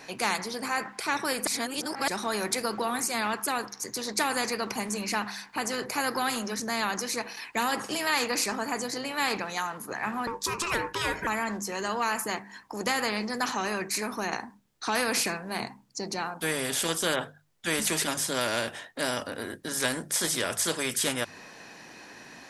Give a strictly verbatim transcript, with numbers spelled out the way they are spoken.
美感，就是它它会成立的时候有这个光线，然后照就是照在这个盆景上，它就它的光影就是那样，就是然后另外一个时候它就是另外一种样子，然后这这种变化让你觉得哇塞，古代的人真的好有智慧，好有审美，就这样。对，说这对就像是呃人自己的智慧建立。